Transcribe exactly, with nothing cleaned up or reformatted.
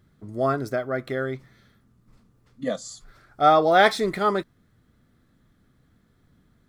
one. Is that right, Gary? Yes. Uh, well, Action Comics